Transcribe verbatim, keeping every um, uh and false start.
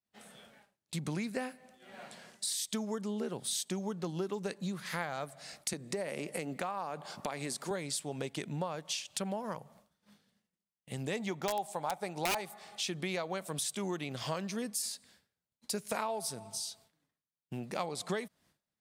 Do you believe that? Steward little. Steward the little that you have today, and God, by his grace, will make it much tomorrow. And then you'll go from, I think life should be, I went from stewarding hundreds to thousands. And I was grateful.